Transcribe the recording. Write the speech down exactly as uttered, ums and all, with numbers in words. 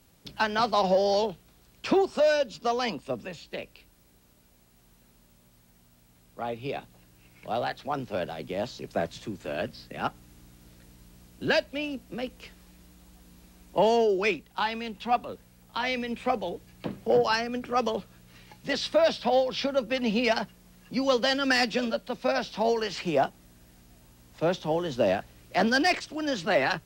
Another hole, two-thirds the length of this stick. Right here. Well, that's one-third, I guess, if that's two-thirds, yeah. Let me make... Oh, wait, I'm in trouble. I am in trouble. Oh, I am in trouble. This first hole should have been here. You will then imagine that the first hole is here. First hole is there. And the next one is there.